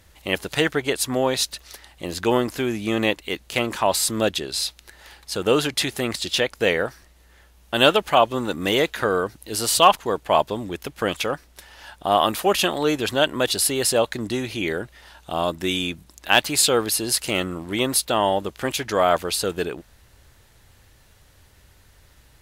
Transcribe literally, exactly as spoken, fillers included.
And if the paper gets moist and is going through the unit, it can cause smudges. So those are two things to check there. Another problem that may occur is a software problem with the printer. Uh, unfortunately, there's not much a C S L can do here. Uh, the I T services can reinstall the printer driver so that it